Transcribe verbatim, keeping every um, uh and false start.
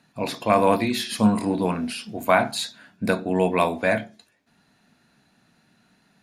Els cladodis són rodons, ovats, de color blau-verd.